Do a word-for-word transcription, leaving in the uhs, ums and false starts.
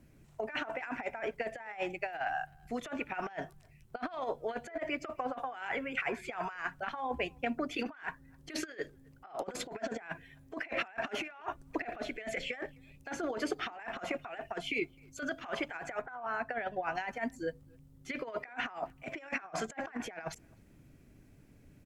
我刚好被安排到一个在那个服装 department， 然后我在那边做工之后啊，因为还小嘛，然后每天不听话，就是呃我的 supervisor 讲不可以跑来跑去哦，不可以跑去别人 section， 但是我就是跑来跑去跑来跑去，甚至跑去打交道啊，跟人玩啊这样子，结果刚好 A P L 老师在放假了。